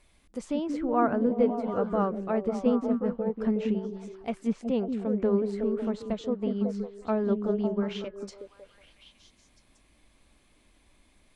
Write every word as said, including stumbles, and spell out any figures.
The saints who are alluded to above are the saints of the whole country, as distinct from those who, for special deeds, are locally worshipped.